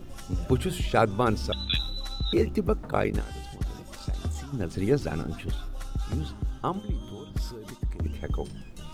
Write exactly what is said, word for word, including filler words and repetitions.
بہٕ چھُس شادمان صاحب ییٚلہِ تہِ بہٕ کایناتس متعلق ساینسی نظریہ زانان چھُس یُس عملی طور ثٲبت کٔرِتھ ہٮ۪کو